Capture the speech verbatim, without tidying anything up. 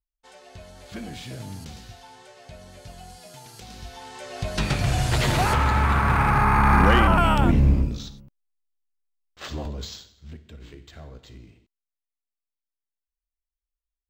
Finish him! Wins. Flawless victory fatality.